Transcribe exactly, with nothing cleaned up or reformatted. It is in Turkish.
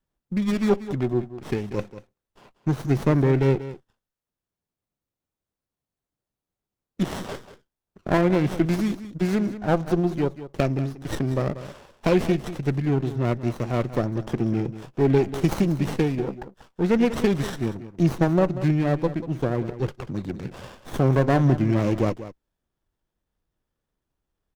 bir yeri yok gibi bu şeyde. Nasıl desem böyle... Aynen işte bizi, bizim avcımız yok kendimiz dışında. Her şeyi tüketebiliyoruz neredeyse, her canlı türünü. Böyle kesin bir şey yok. O yüzden hep şey düşünüyorum. İnsanlar dünyada bir uzaylı ırk mı gibi. Sonradan mı dünyaya geldi?